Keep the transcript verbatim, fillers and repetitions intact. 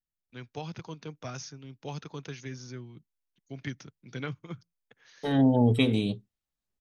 Não importa quanto tempo passe, não importa quantas vezes eu compita, entendeu? Hum, entendi.